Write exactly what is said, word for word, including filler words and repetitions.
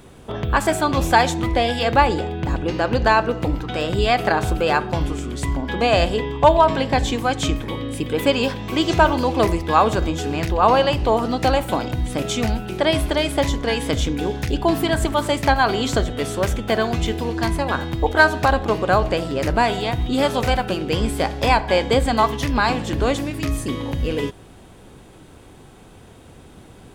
Acessando o site do T R E Bahia, w w w ponto t r e traço b a ponto jus ponto b r, ou o aplicativo a título. Se preferir, ligue para o Núcleo Virtual de Atendimento ao Eleitor no telefone sete um, três três sete três sete mil e confira se você está na lista de pessoas que terão o título cancelado. O prazo para procurar o T R E da Bahia e resolver a pendência é até dezenove de maio de dois mil e vinte e cinco. Eleitor